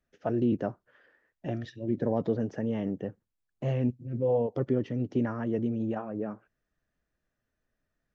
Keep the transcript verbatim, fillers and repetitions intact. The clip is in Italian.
fallita e mi sono ritrovato senza niente. E ne avevo proprio centinaia di migliaia.